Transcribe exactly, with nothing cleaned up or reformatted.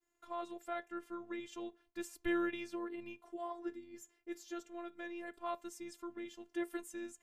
causal factor for racial disparities or inequalities. It's just one of many hypotheses for racial differences